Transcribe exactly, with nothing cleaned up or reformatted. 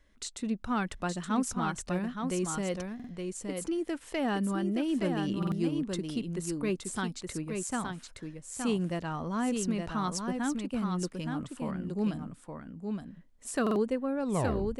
to depart by the housemaster, they said, they said, "It's neither fair nor neighborly in you to keep this great sight to yourself, seeing that our lives may pass without again looking on a foreign woman." So they were alone.